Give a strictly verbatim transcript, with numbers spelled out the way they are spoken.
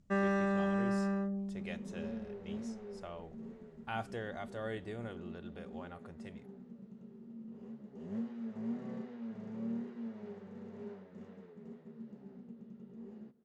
fifty kilometers to get to Nice. So after after already doing it a little bit, why not continue?